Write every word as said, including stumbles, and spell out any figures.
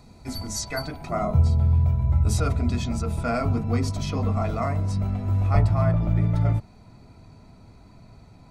with scattered clouds. The surf conditions are fair with waist to shoulder high lines. High tide will be ten